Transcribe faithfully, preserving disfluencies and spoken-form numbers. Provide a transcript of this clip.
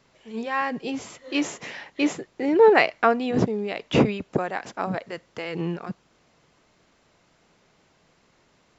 ya is is is you know like I only use maybe like three products out of like the ten or